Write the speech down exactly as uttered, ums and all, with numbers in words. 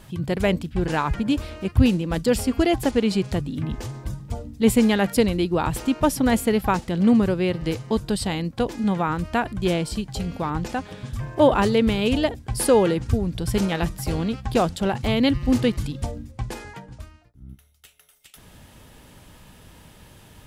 interventi più rapidi e quindi maggior sicurezza per i cittadini. Le segnalazioni dei guasti possono essere fatte al numero verde ottocento novanta dieci cinquanta o alle mail sole punto segnalazioni chiocciola enel punto it.